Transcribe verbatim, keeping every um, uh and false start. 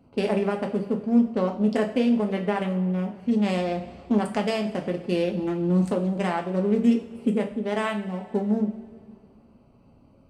che arrivata a questo punto mi trattengo nel dare un fine, una scadenza perché non, non sono in grado. Da lunedì si riattiveranno comunque